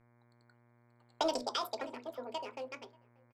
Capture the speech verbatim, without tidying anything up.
Wenn du dich beeilst, bekommst du noch fünf von hundert nach fünf nach